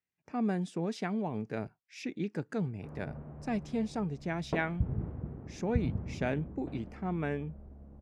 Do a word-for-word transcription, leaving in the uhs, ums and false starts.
他们所向往的是一个更美的在天上的家乡，所以神不以他们